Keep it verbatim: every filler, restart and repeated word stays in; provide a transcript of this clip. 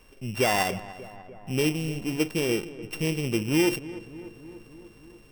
job. Maybe look at changing the rules